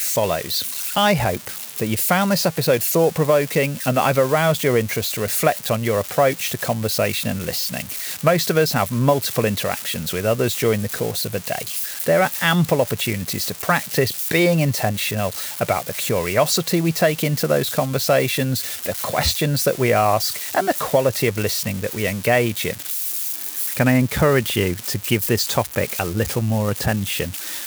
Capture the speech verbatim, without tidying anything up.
follows. I hope that you found this episode thought-provoking and that I've aroused your interest to reflect on your approach to conversation and listening. Most of us have multiple interactions with others during the course of a day. There are ample opportunities to practice being intentional about the curiosity we take into those conversations, the questions that we ask, and the quality of listening that we engage in. Can I encourage you to give this topic a little more attention?